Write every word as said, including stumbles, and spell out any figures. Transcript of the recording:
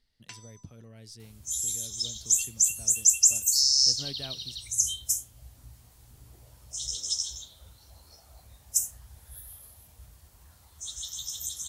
is a very polarising figure. We won't talk too much about it, but there's no doubt he's...